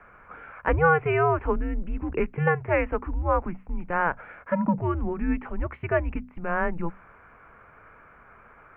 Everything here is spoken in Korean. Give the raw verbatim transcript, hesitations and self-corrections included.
안녕하세요. 저는 미국 애틀란타에서 근무하고 있습니다. 한국은 월요일 저녁 시간이겠지만 요